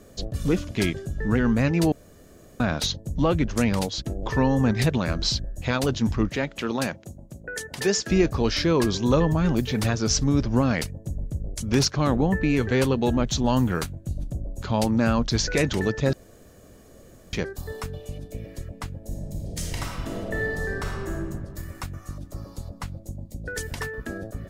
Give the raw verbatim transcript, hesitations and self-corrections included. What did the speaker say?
Liftgate, rear manual, glass, luggage rails, chrome and headlamps, halogen projector lamp. This vehicle shows low mileage and has a smooth ride. This car won't be available much longer. Call now to schedule a test drive.